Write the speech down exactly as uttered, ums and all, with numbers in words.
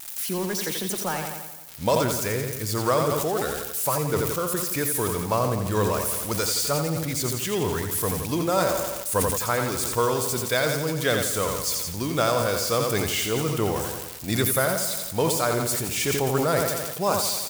Fuel restrictions apply. Mother's Day is around the corner. Find the perfect gift for the mom in your life with a stunning piece of jewelry from Blue Nile. From timeless pearls to dazzling gemstones, Blue Nile has something she'll adore. Need it fast? Most items can ship overnight. Plus,